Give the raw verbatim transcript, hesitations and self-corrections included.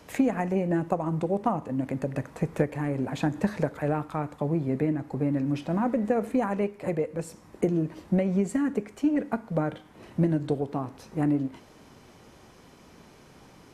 في علينا طبعا ضغوطات انك انت بدك تترك هاي عشان تخلق علاقات قويه بينك وبين المجتمع، بده في عليك عبء، بس الميزات كثير اكبر من الضغوطات. يعني